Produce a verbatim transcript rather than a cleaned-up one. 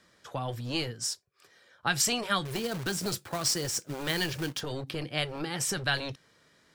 twelve years. I've seen how their business process management tool can add massive value